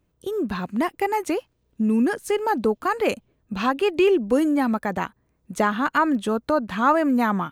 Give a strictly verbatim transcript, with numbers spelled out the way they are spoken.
ᱤᱧ ᱵᱷᱟᱵᱽᱱᱟᱜ ᱠᱟᱱᱟ ᱡᱮ ᱱᱩᱱᱟᱹᱜ ᱥᱮᱨᱢᱟ ᱫᱳᱠᱟᱱ ᱨᱮ ᱵᱷᱟᱜᱮ ᱰᱤᱞ ᱵᱟᱹᱧ ᱧᱟᱢ ᱟᱠᱟᱫᱟ ᱡᱟᱦᱟᱸ ᱟᱢ ᱡᱚᱛᱚ ᱫᱷᱟᱣ ᱮᱢ ᱧᱟᱢᱟ ᱾